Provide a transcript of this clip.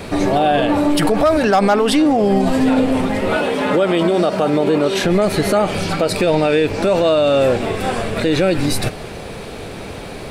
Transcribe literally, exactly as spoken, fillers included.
Ouais. Tu comprends l'analogie ou... Ouais, mais nous on n'a pas demandé notre chemin, c'est ça? C'est parce qu'on avait peur euh, que les gens ils disent